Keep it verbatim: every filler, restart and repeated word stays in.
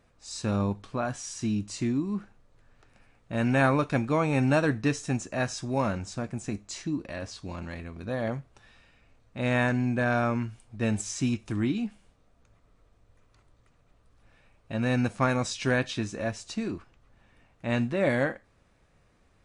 So plus c two. And now look, I'm going another distance s one, so I can say two s one right over there. And um, then c three. And then the final stretch is s two. And there,